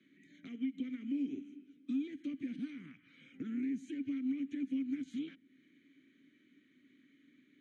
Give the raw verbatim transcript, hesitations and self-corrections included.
Are we going to move? Lift up your heart. Receive anointing for next life.